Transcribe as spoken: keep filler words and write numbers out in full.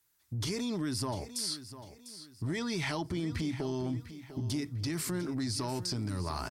getting results, really helping people get different results in their lives.